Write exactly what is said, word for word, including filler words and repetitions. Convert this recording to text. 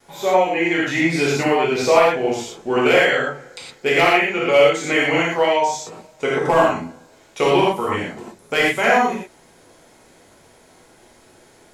saw neither Jesus nor the disciples were there, they got into the boats and they went across to Capernaum to look for him. They found him